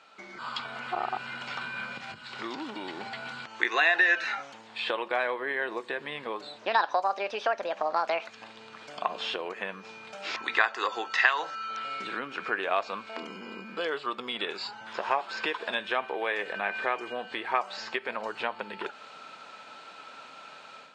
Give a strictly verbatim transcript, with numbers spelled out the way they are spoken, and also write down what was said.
Ooh. We landed. Shuttle guy over here looked at me and goes, "You're not a pole vaulter, you're too short to be a pole vaulter." I'll show him. We got to the hotel. These rooms are pretty awesome. There's where the meat is. It's a hop, skip, and a jump away, and I probably won't be hop, skipping, or jumping to get